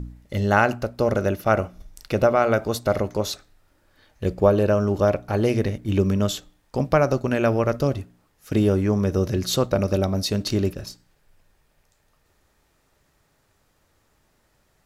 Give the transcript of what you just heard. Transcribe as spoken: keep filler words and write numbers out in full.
en la alta torre del faro, que daba a la costa rocosa, el cual era un lugar alegre y luminoso, comparado con el laboratorio, frío y húmedo del sótano de la mansión Chiligas.